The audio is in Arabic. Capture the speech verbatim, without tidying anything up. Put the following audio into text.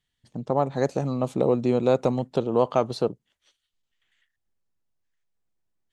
لكن طبعا الحاجات اللي احنا قلناها في الأول دي لا تمت للواقع بصلة.